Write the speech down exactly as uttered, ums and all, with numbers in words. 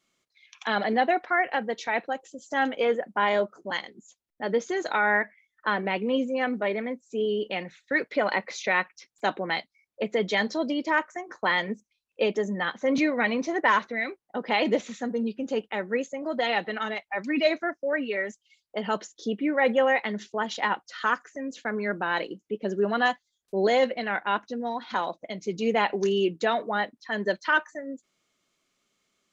Um, another part of the triplex system is BioCleanse. Now this is our uh, magnesium, vitamin C, and fruit peel extract supplement. It's a gentle detox and cleanse. It does not send you running to the bathroom, okay? This is something you can take every single day. I've been on it every day for four years. It helps keep you regular and flush out toxins from your body, because we wanna live in our optimal health. And to do that, we don't want tons of toxins